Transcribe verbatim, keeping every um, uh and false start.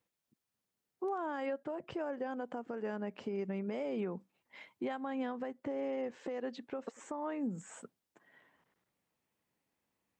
Uai, eu tô aqui olhando, eu tava olhando aqui no e-mail e amanhã vai ter feira de profissões.